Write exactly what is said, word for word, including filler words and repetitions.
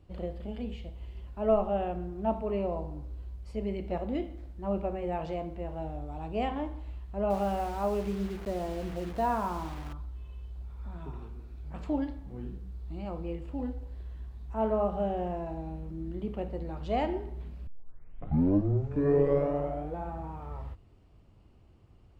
très très riche. Alors, euh, Napoléon s'est bien perdu, n'avait pas mis d'argent pour euh, à la guerre. Alors, euh, a vendu un à, à foule, oui. Hein, a oublié le foule. Alors, euh, lui prêtait de l'argent. Euh, la...